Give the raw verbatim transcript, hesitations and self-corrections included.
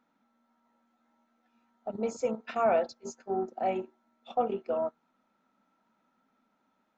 A missing parrot is called a polygon.